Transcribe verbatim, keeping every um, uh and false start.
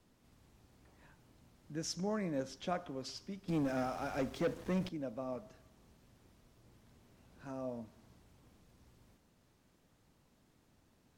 This morning, as Chuck was speaking, uh, I, I kept thinking about how